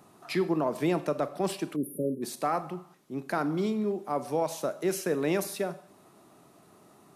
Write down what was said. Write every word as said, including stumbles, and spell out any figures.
Artigo noventa da Constituição do Estado, encaminho a Vossa Excelência